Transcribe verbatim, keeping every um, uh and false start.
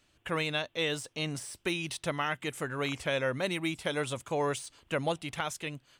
Karina, is in speed to market for the retailer. Many retailers, of course, they're multitasking.